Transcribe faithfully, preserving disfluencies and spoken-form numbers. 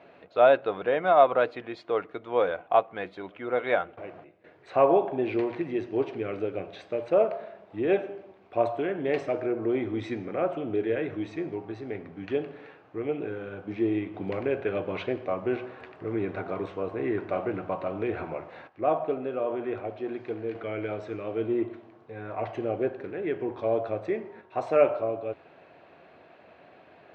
За это время обратились только двое, отметил Кюрегян. Ցավոք մեր ժողովրդից ես ոչ մի արձագանք չստացա եւ փաստորեն միայն Սակրեբլոյի հույսին մնաց ու Մերիայի հույսին, որպեսզի մենք բյուջեն, ուրեմն բյուջեի գումարները տեղաբաշխենք տարբեր ուրեմն ենթակառուցվածքների եւ տարբեր նպատակների համար։ Լավ կլներ, ավելի հաճելի կլներ, կարելի ասել ավելի արդյունավետ կլներ, երբ որ քաղաքացին հասարակ քաղաքացի